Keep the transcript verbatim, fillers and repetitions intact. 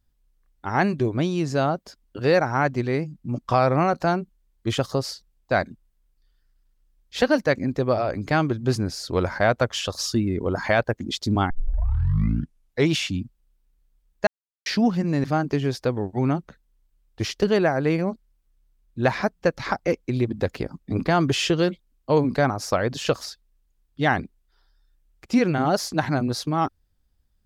عنده ميزات غير عادلة مقارنة بشخص تاني. شغلتك انت بقى ان كان بالبزنس ولا حياتك الشخصية ولا حياتك الاجتماعية اي شيء، شو هن الادفانتجز تبعونك تشتغل عليهم لحتى تحقق اللي بدك اياه، ان كان بالشغل او ان كان على الصعيد الشخصي. يعني كتير ناس نحن بنسمع